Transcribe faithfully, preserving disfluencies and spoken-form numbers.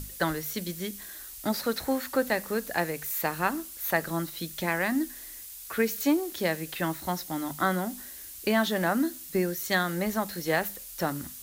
Dans le C B D, on se retrouve côte à côte avec Sarah, sa grande fille Karen, Christine, qui a vécu en France pendant un an, et un jeune homme, béotien mais enthousiaste, Tom.